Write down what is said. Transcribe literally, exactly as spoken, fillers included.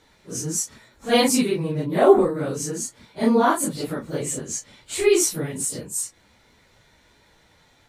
Roses. Plants you didn't even know were roses, in lots of different places. Trees, for instance.